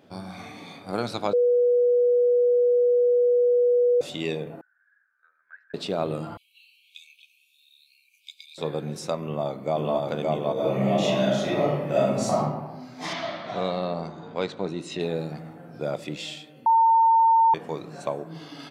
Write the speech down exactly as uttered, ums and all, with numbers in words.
Vrem să facem fie specială. Să vernisăm la gala, gala uh, o expoziție de afiș sau